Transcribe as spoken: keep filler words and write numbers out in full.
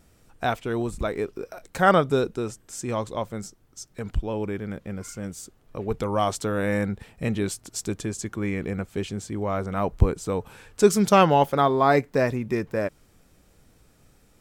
after it was like it, kind of the, the Seahawks offense imploded in a, in a sense uh, with the roster and and just statistically and, and efficiency wise and output. So took some time off, and I like that he did that.